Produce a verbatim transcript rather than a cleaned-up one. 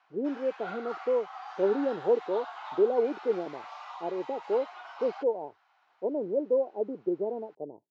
ᱩᱱᱨᱮ ᱛᱟᱦᱮᱱ ᱚᱠᱛᱚ ᱠᱟᱹᱣᱰᱤᱭᱟᱱ ᱦᱚᱲ ᱠᱚ ᱫᱮᱞᱟ ᱩᱫ ᱠᱚ ᱧᱟᱢᱟ ᱟᱨ ᱮᱴᱟᱜ ᱠᱚ ᱠᱚᱥᱴᱚᱜᱼᱟ᱾ ᱚᱱᱟ ᱧᱮᱞ ᱫᱚ ᱟᱹᱰᱤ ᱵᱮᱡᱟᱨᱟᱱᱟᱜ ᱠᱟᱱᱟ᱾